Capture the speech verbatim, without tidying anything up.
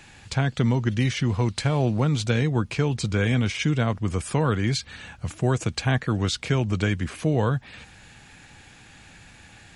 Attacked a Mogadishu hotel Wednesday were killed today in a shootout with authorities. A fourth attacker was killed the day before.